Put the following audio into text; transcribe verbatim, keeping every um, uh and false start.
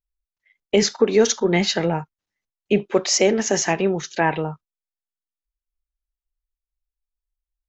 És curiós conéixer-la, i pot ser necessari mostrar-la.